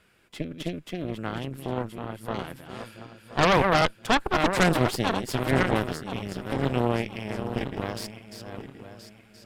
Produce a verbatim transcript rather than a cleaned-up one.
two two two nine four five five. All right, uh, talk about the trends we're seeing in some various areas of Illinois and the Midwest.